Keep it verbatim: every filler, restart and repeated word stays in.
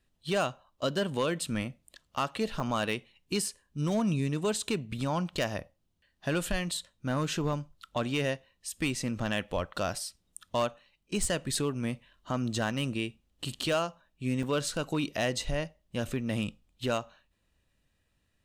या other words में आखिर हमारे इस नोन यूनिवर्स के बियॉन्ड क्या है। हेलो फ्रेंड्स, मैं हूं शुभम और ये है स्पेस इनफाइनाइट पॉडकास्ट। और इस एपिसोड में हम जानेंगे कि क्या यूनिवर्स का कोई एज है या फिर नहीं, या